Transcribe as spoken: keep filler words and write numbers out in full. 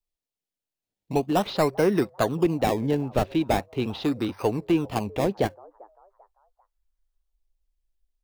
Một lát sau tới lượt tổng binh đạo nhân và Phi Bạc Thiền Sư bị Khổng Tiên Thần trói chặt.